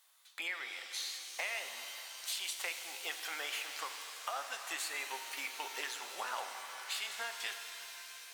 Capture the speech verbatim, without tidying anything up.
experience. And she's taking information from other disabled people as well. She's not just